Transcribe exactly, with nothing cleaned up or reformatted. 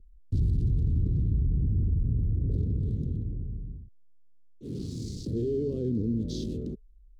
平和への道。